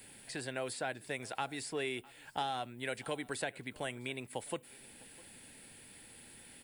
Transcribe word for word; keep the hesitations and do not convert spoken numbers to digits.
X's and O's side of things, obviously, um, you know, Jacoby Brissett could be playing meaningful football.